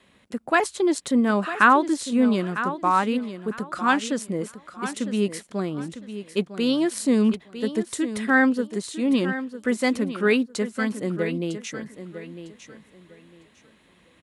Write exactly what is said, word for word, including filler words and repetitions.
The question is to know how this union of the body with the consciousness is to be explained, it being assumed that the two terms of this union present a great difference in their nature.